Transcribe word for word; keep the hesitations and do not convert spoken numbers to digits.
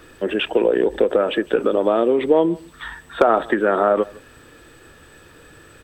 az iskolai oktatás itt ebben a városban. száztizenhárom